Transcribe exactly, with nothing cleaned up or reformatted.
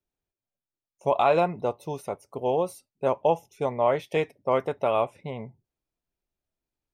Vor allem der Zusatz "groß", der oft für neu steht, deutet darauf hin.